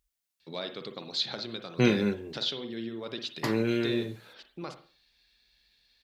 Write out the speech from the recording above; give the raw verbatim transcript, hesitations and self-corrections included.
バイトとかもし始めたので、うんうん、多少余裕はできていて、まあ